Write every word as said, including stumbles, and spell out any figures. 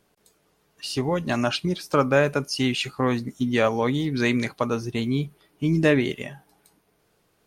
Сегодня наш мир страдает от сеющих рознь идеологий, взаимных подозрений и недоверия.